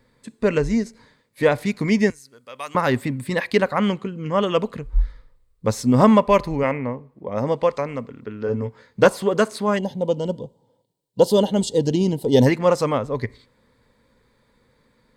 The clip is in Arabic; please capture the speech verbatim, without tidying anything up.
سوبر لذيذ. في في كوميديانز بعد معي في فيني احكي لك عنهم كل من هلا لبكره، بس انه اهم بارت هو عنا واهم بارت عنا بال انه ذاتس ذاتس واي نحن بدنا نبقى ذاتس واي نحن مش قادرين. يعني هذيك مره سمعت اوكي